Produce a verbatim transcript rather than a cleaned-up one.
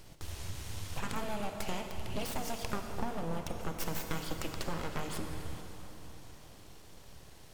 Parallelität ließe sich auch ohne Multiprozess-Architektur erreichen.